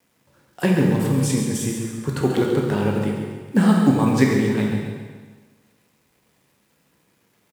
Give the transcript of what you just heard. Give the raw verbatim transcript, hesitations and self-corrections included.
ꯑꯩꯅ ꯋꯥꯐꯝꯁꯤꯡ ꯑꯁꯤ ꯄꯨꯊꯣꯛꯂꯛꯄ ꯇꯥꯔꯕꯗꯤ ꯅꯍꯥꯛꯄꯨ ꯃꯥꯡꯖꯒꯅꯤ ꯍꯥꯏꯅ